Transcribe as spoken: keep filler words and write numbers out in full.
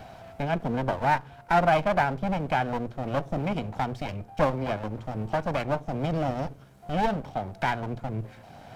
ดังนั้นผมเลยบอกว่าอะไรก็ตามที่เป็นการลงทุนแล้วคุณไม่เห็นความเสี่ยงจงอย่าลงทุนเพราะแสดงว่าคุณไม่รู้เรื่องของการลงทุน